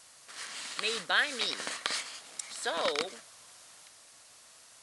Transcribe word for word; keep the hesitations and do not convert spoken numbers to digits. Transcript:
made by me. So